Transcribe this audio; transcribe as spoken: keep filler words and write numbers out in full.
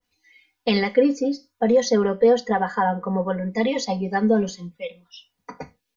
En la crisis, varios europeos trabajaban como voluntarios ayudando a los enfermos.